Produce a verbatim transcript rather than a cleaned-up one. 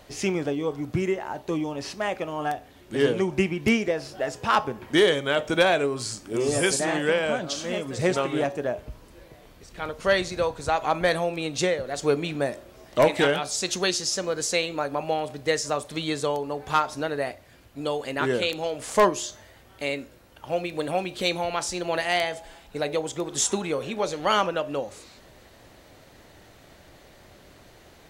It seems like, yo, if you beat it, I throw you on a smack and all that. There's yeah. a new D V D that's that's popping. Yeah, and after that, it was it was yeah, history. Yeah, I mean, it was history you know I mean? after that. It's kind of crazy though, cause I, I met homie in jail. That's where me met. Okay. Our situation similar, the same. Like my mom's been dead since I was three years old. No pops, none of that. You know, and I yeah. came home first. And homie, when homie came home, I seen him on the Ave. He like, yo, what's good with the studio? He wasn't rhyming up north.